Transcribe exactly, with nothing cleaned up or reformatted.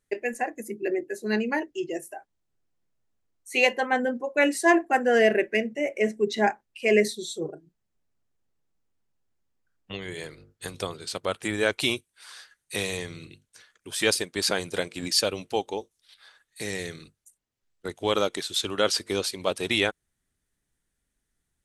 de pensar que simplemente es un animal y ya está. Sigue tomando un poco el sol cuando de repente escucha que le susurran. Muy bien. Entonces, a partir de aquí, em, Lucía se empieza a intranquilizar un poco. em, Recuerda que su celular se quedó sin batería